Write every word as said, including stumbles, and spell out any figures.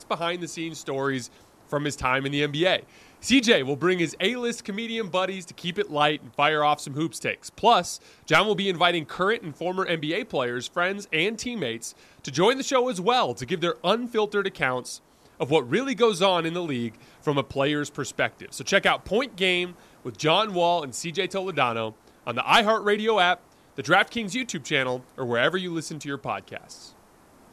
behind-the-scenes stories from his time in the N B A. C J will bring his A-list comedian buddies to keep it light and fire off some hoops takes. Plus, John will be inviting current and former N B A players, friends, and teammates to join the show as well to give their unfiltered accounts of what really goes on in the league from a player's perspective. So check out Point Game with John Wall and C J Toledano on the iHeartRadio app, the DraftKings YouTube channel, or wherever you listen to your podcasts.